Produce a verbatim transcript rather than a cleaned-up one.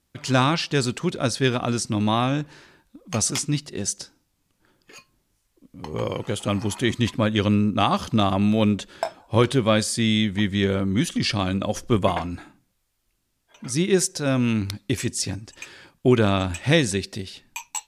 Klasch, der so tut, als wäre alles normal, was es nicht ist. Äh, gestern wusste ich nicht mal ihren Nachnamen und heute weiß sie, wie wir Müslischalen aufbewahren. Sie ist ähm, effizient oder hellsichtig.